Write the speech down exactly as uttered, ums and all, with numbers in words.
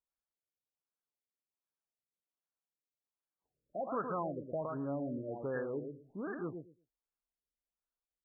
That's what we're trying to fucking own right there. We're just